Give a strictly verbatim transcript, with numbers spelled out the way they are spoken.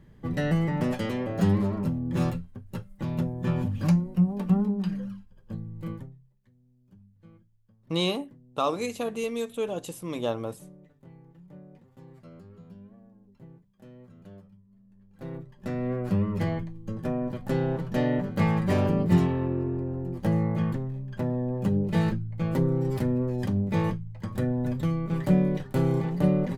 Niye? Dalga geçer diye mi yoksa öyle açısın mı gelmez?